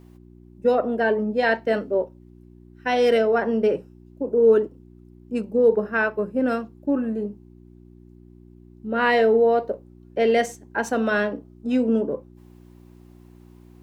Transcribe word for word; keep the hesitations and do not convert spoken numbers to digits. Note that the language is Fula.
joɗngal njiyaten ɗo hayre wande kuɗoli ɗiggobo hako hina kulli maayo woto e les asaman ƴiwnuɗo